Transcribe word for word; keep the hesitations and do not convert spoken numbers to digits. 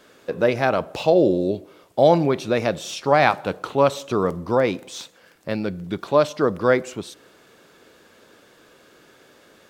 They had a pole on which they had strapped a cluster of grapes. And the, the cluster of grapes was